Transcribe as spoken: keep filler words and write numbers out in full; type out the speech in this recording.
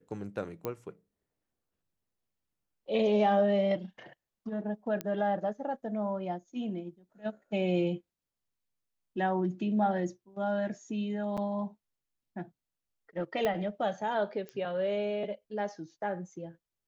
Coméntame, ¿cuál fue? Eh, a ver, yo recuerdo, la verdad hace rato no voy a cine. Yo creo que la última vez pudo haber sido, ah, creo que el año pasado que fui a ver La Sustancia.